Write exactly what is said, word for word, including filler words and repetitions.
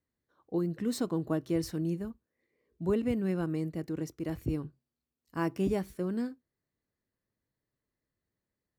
o incluso con cualquier sonido, vuelve nuevamente a tu respiración, a aquella zona